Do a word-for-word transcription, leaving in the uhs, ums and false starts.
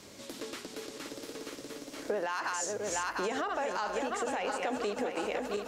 Relax, relax. यहाँ पर आपकी एक्सरसाइज कंप्लीट होती है।